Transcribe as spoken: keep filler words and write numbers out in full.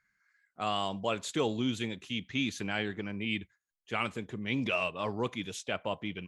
Um, but it's still losing a key piece. And now you're going to need Jonathan Kuminga, a rookie, to step up even